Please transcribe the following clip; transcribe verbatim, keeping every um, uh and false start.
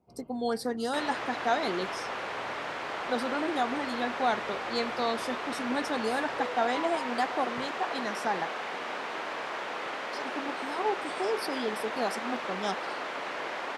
este, como el sonido de las cascabeles. Nosotros nos llevamos al niño al cuarto y entonces pusimos el sonido de los cascabeles en una corneta en la sala. O sea, como que, oh, ¿qué es eso? Y él se quedó así como extrañado.